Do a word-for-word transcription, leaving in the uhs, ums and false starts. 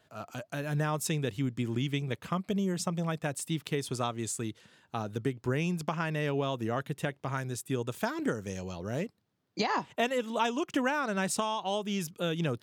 uh, announcing that he would be leaving the company or something like that. Steve Case was obviously uh, the big brains behind A O L, the architect behind this deal, the founder of A O L, right? Yeah. And it, I looked around and I saw all these, uh, you know,